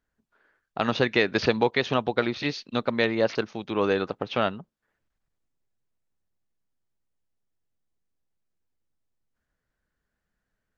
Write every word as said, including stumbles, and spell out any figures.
A no ser que desemboques un apocalipsis, no cambiarías el futuro de otras personas, ¿no?